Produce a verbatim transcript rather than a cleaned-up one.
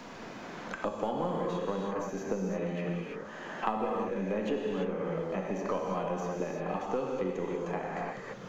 A former restaurant assistant manager harbored an alleged murderer at his godmother's flat after a fatal attack.